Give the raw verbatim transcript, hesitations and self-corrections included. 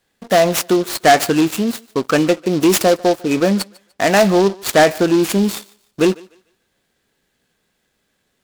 Thanks to Stat Solutions for conducting this type of events, and I hope Stat Solutions will